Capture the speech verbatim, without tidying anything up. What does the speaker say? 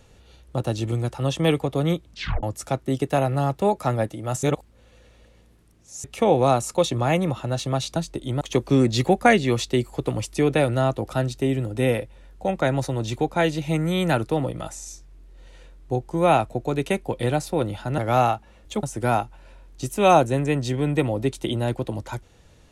また自分が楽しめることに使っていけたらなと考えています。今日は少し前にも話しましたして今ちょく自己開示をしていくことも必要だよなと感じているので、今回もその自己開示編になると思います。僕はここで結構偉そうに話がちょっとますが、実は全然自分でもできていないこともた